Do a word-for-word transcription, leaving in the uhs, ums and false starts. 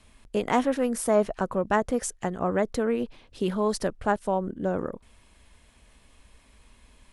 In everything save acrobatics and oratory, he holds the platform laurel.